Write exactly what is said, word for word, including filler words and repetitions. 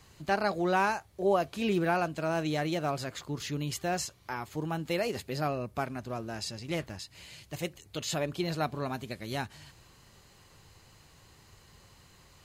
de regular o equilibrar l'entrada diària dels excursionistes a Formentera i després al Parc Natural de Ses Illetes. De fet, tots sabem quina és la problemàtica que hi ha.